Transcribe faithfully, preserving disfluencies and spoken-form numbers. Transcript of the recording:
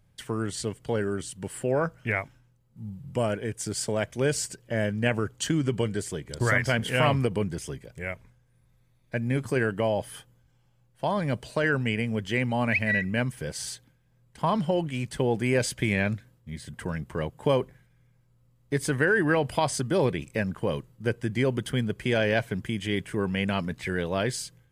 transfers of players before. Yeah. But it's a select list and never to the Bundesliga. Right. Sometimes yeah. from the Bundesliga. Yeah. At Nuclear Golf, following a player meeting with Jay Monahan in Memphis, Tom Hoagie told E S P N, he's a touring pro, quote, "It's a very real possibility," end quote, that the deal between the P I F and P G A Tour may not materialize.